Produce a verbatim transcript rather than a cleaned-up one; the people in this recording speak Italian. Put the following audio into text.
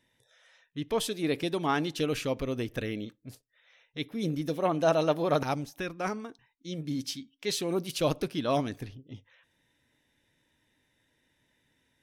Vi posso dire che domani c'è lo sciopero dei treni e quindi dovrò andare al lavoro ad Amsterdam in bici, che sono diciotto chilometri.